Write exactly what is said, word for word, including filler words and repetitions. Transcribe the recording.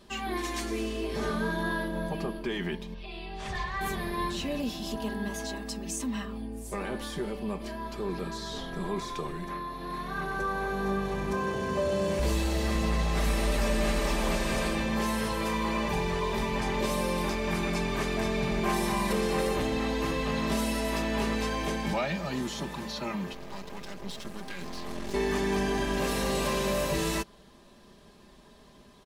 What of David? Surely he could get a message out to me somehow. Perhaps you have not told us the whole story. Why are you so concerned about what happens to the dead?